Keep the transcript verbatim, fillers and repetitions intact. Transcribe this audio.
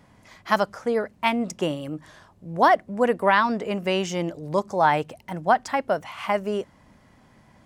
have a clear end game. What would a ground invasion look like, and what type of heavy